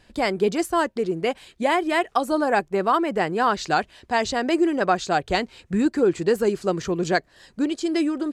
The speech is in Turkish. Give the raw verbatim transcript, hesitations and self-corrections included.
Gece saatlerinde yer yer azalarak devam eden yağışlar Perşembe gününe başlarken büyük ölçüde zayıflamış olacak. Gün içinde yurdun